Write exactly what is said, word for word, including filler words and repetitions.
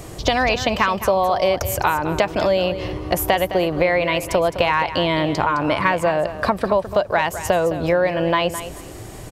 Generation Council, it's um, definitely aesthetically very nice to look at, and um, it has a comfortable footrest, so you're in a nice